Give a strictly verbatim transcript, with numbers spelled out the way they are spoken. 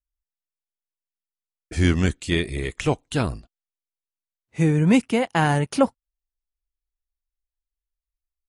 Hur mycket är klockan? Hur mycket är klockan?